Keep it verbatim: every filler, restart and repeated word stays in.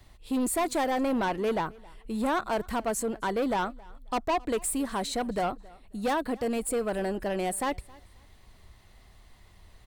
हिंसाचाराने मारलेला ह्या अर्थापासून आलेला अपॉप्लेक्सी हा शब्द या घटनेचे वर्णन करण्यासाठी